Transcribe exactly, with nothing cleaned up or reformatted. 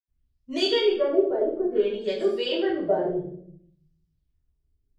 నిగనిగని పలుకుదేనియను వేమను బారి।